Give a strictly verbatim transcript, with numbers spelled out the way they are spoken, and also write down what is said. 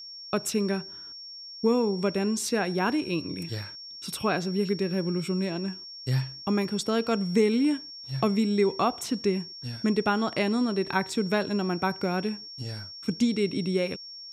og tænker, wow, hvordan ser jeg det egentlig? Ja. Så tror jeg altså virkelig, det er revolutionerende. Ja. Og man kan jo stadig godt vælge ja. at ville leve op til det, ja. men det er bare noget andet, når det er et aktivt valg, end når man bare gør det, ja. fordi det er et ideal.